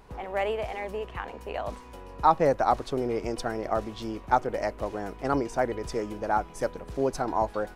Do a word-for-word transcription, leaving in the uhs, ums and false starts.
and ready to enter the accounting field. I've had the opportunity to intern at R B G after the A C T program, and I'm excited to tell you that I've accepted a full-time offer